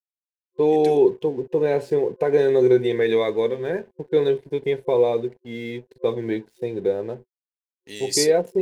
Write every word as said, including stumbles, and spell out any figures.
E tu? Tu, tu, tu ganhasse um- tá ganhando uma graninha melhor agora, né? Porque eu lembro que tu tinha falado que tu tava meio que sem grana. Porque Isso. assim,